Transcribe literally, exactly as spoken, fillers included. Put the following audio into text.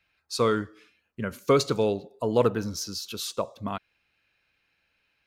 So, you know, first of all, a lot of businesses just stopped marketing.